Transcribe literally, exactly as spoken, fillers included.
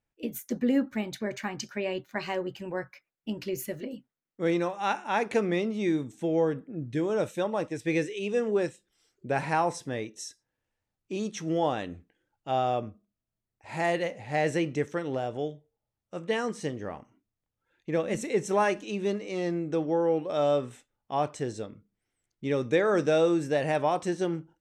it's the blueprint we're trying to create for how we can work inclusively. Well, you know, I, I commend you for doing a film like this, because even with the housemates, each one um, had has a different level of Down syndrome. You know, it's it's like even in the world of autism, you know, there are those that have autism